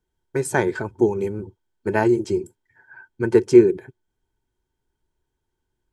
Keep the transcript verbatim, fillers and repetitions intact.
ไม่ใส่เครื่องปรุงนี่ไม่ได้จริงๆมันจะจืด